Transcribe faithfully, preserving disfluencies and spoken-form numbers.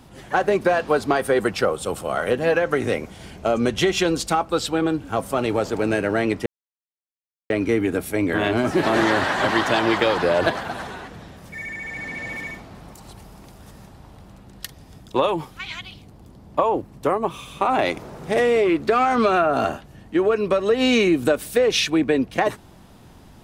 I think that was my favorite show so far. It had everything. Uh, magicians, topless women. How funny was it when that orangutan gave you the finger? Man, huh? It's funnier every time we go, Dad. Hello? Hi, honey. Oh, Dharma, hi. Hey, Dharma. You wouldn't believe the fish we've been catching.